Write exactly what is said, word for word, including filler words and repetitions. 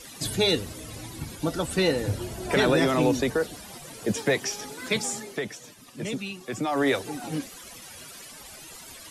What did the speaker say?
It's fair. मतलब fair. Can fair I let you in a little secret? It's fixed. Fixed? Fixed. It's, Maybe. It's not real.